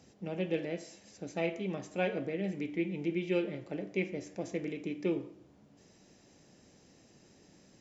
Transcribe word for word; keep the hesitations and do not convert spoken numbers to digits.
Nevertheless, society must strike a balance between individual and collective responsibility too.